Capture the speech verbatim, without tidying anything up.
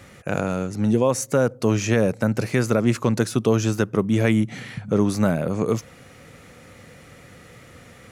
Zmiňoval jste to, že ten trh je zdravý v kontextu toho, že zde probíhají různé